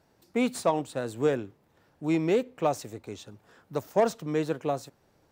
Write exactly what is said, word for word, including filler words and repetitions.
pitch sounds as well, we make classification. The first major classification